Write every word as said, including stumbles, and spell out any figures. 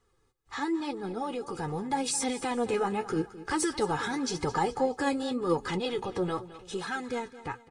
犯人の能力が問題視されたのではなく、和人が判事と外交官任務を兼ねることの批判であった。